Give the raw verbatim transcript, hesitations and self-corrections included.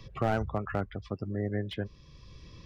prime contractor for the main engine.